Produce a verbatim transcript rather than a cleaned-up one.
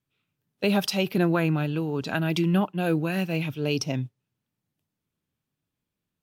They have taken away my lord, and I do not know where they have laid him.